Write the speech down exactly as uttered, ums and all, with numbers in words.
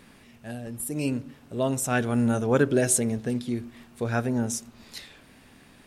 uh, and singing alongside one another. What a blessing, and thank you for having us.